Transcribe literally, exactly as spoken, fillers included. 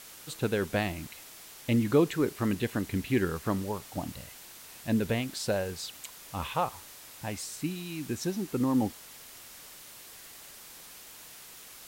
to their bank and you go to it from a different computer or from work one day, and the bank says, aha, I see this isn't the normal